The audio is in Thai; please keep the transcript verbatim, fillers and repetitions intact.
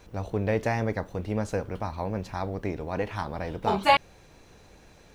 แล้วคุณได้แจ้งไปกับคนที่มาเสิร์ฟหรือเปล่าเขาว่ามันช้าปกติหรือว่าได้ถามอะไรหรือเปล่า